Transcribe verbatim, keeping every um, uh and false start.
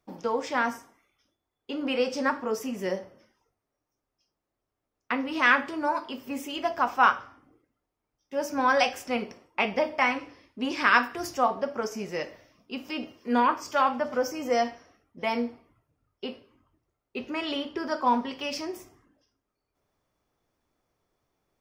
doshas in Virechana procedure. And we have to know, if we see the kapha to a small extent, at that time we have to stop the procedure. If we not stop the procedure, then it, it may lead to the complications